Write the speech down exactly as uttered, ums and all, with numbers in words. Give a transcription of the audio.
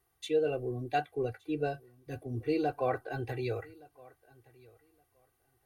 de la voluntat col·lectiva de complir l'acord anterior.